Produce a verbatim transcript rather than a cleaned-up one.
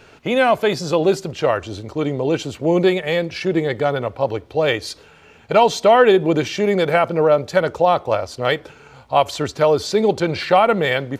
He now faces a list of charges, including malicious wounding and shooting a gun in a public place. It all started with a shooting that happened around ten o'clock last night. Officers tell us Singleton shot a man before